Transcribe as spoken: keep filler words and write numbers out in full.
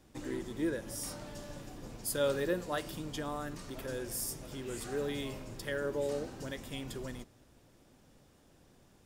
agreed to do this. So they didn't like King John because he was really terrible when it came to winning